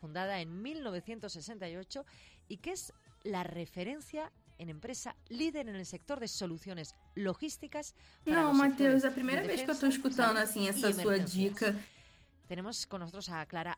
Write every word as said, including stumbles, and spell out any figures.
fundada en mil novecientos sesenta y ocho y que es la referencia en empresa líder en el sector de soluciones logísticas. Não, Matheus, é a primeira vez que eu estou escutando assim essa sua dica. Tenemos con nosotros a Clara